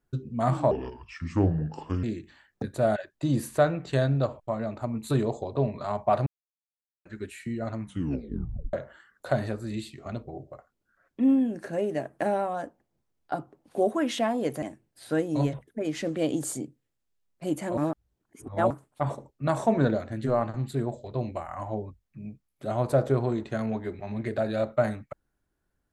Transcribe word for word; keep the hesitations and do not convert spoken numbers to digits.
蛮好的。其实我们可以在第三天的话，让他们自由活动，然后把他们这个区让他们自由活动，看一下自己喜欢的博物馆。嗯，可以的。呃呃，国会山也在，所以也哦可以顺便一起可以参观。哦，那后那后面的两天就让他们自由活动吧。然后嗯，然后在最后一天，我给我们给大家办